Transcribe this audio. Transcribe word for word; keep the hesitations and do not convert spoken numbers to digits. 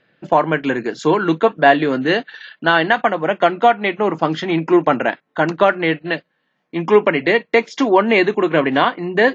ஃபார்மேட்ல இருக்கு. So lookup value வந்து நான் என்ன பண்ண போறேன், கன்கார்டினேட்னு ஒரு ஃபங்க்ஷன் இன்க்ளூட் பண்றேன். கன்கார்டினேட்னு இன்க்ளூட் பண்ணிட்டு டெக்ஸ்ட் ஒன்னு எது கொடுக்குறேன் அப்படின்னா இந்த